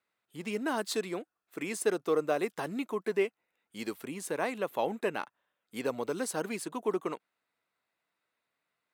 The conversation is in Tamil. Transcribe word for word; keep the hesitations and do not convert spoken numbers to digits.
இது என்ன ஆச்சரியம்! ஃப்ரீசர தொறந்தாலே தண்ணி கொட்டுதே! இது ஃப்ரீசரா இல்ல ஃபவுண்டனா? இத மொதல்ல சர்வீஸுக்கு கொடுக்கணும்.